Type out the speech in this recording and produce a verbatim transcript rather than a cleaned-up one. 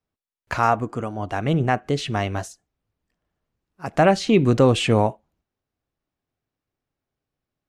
皮袋もダメになってしまいます。新しいブドウ酒を